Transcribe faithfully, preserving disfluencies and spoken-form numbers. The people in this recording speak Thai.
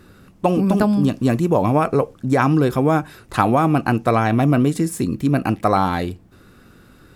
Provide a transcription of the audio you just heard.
ต้องต้องอย่างอย่างที่บอกครับว่าเราย้ำเลยครับว่าถามว่ามันอันตรายไหมมันไม่ใช่สิ่งที่มันอันตราย